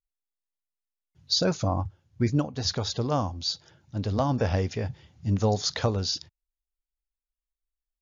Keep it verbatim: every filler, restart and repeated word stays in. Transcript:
So far, we've not discussed alarms, and alarm behaviour involves colours.